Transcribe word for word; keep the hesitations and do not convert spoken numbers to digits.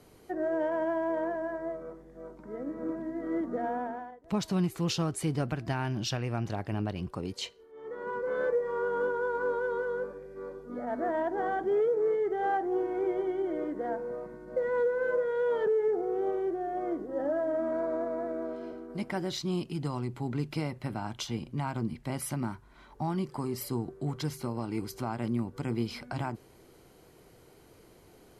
Poštovani slušaoci, dobar dan, želi vam Dragana Marinković. Nekadašnji idoli publike, pevači narodnih pesama, oni koji su učestvovali u stvaranju prvih rad